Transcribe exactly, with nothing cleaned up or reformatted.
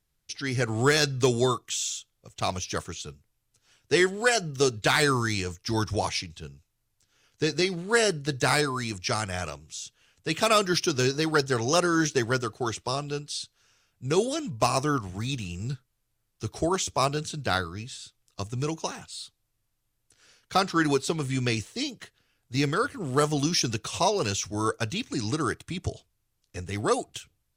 history had read the works of Thomas Jefferson. They read the diary of George Washington. They, they read the diary of John Adams. They kind of understood. The, they read their letters. They read their correspondence. No one bothered reading the correspondence and diaries of the middle class. Contrary to what some of you may think, the American Revolution, the colonists were a deeply literate people, and they wrote.